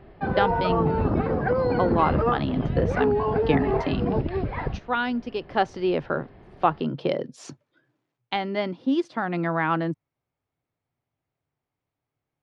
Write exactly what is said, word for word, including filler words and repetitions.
dumping a lot of money into this, I'm guaranteeing. Trying to get custody of her fucking kids. And then he's turning around and